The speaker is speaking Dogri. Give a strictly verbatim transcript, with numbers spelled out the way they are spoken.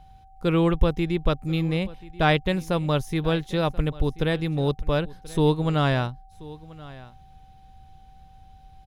करोड़पती दी पत्नी ने टाइटन सबमर्सिबल च अपने पुत्तरै दी मौती पर सोग मनाया।